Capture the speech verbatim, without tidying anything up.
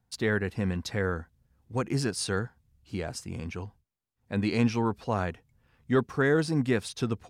stared at him in terror. "What is it, sir?" he asked the angel. And the angel replied, "Your prayers and gifts to the poor